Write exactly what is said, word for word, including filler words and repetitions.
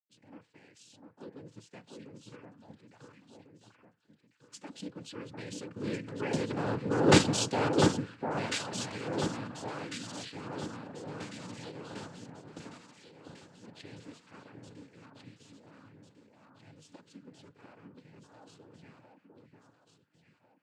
Step sequences basically steps.